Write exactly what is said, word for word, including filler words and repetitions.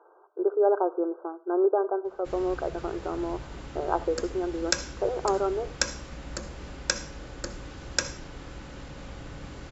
بی خیال قضیه میشن. من میبندم حسابامو، کد خانجامو از فیسبوک میام بیرون تا این آرامش